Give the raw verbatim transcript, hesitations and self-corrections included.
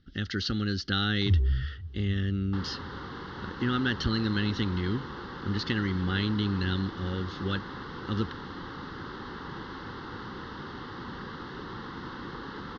after someone has died, and you know, I'm not telling them anything new. I'm just kind of reminding them of what of the